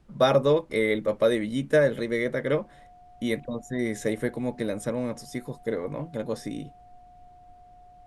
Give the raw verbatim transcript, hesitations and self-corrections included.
Bardock, el papá de Villita, el rey Vegeta, creo. Y entonces ahí fue como que lanzaron a sus hijos, creo, ¿no? Algo así.